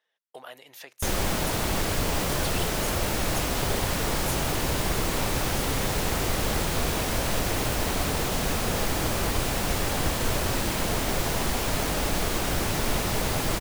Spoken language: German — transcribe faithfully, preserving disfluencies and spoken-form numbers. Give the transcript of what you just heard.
Um eine Infektion